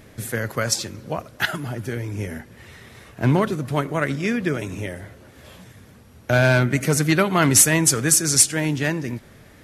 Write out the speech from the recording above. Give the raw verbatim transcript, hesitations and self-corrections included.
Fair question. What am I doing here? And more to the point, what are you doing here? Uh, because if you don't mind me saying so, this is a strange ending.